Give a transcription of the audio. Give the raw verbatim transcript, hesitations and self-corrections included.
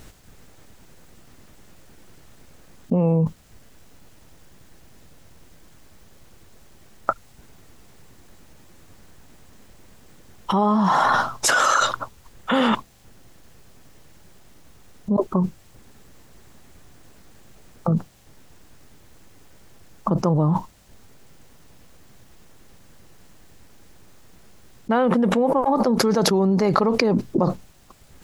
음, 아, 어떤, 어, 어떤 거요? 나는 근데 붕어빵 호떡 둘 다 좋은데, 그렇게 막